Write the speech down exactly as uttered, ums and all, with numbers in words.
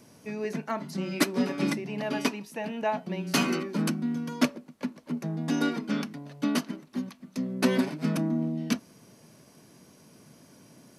Who isn't up to you? And if the city never sleeps, then that makes you.